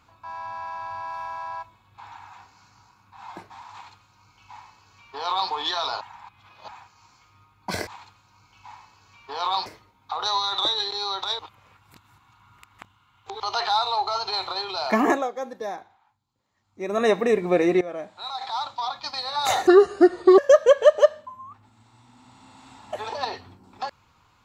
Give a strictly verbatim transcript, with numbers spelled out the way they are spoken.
ஏறாம் பொய்யால ஏறாம் அப்படியே drive drive இப்பதான் கார்ல உட்கார்ந்துட்டேன் டிரைவ்ல கார்ல உட்கார்ந்துட்டேன் இருந்தாலும் எப்படி இருக்கு பாரு ஏறி வர என்னடா கார் பறக்குது